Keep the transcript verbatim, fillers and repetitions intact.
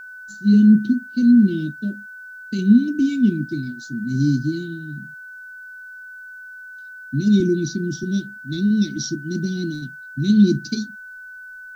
siam thukil na to teng ding in kingai sum hi hi nang ilung sim suma nang ngai sut na dana nang i thei